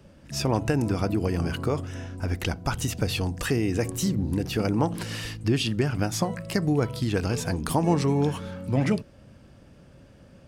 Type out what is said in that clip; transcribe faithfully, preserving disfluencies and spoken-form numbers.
sur l'antenne de Radio Royan-Vercors, avec la participation très active, naturellement, de Gilbert Vincent Cabot, à qui j'adresse un grand bonjour. Bonjour.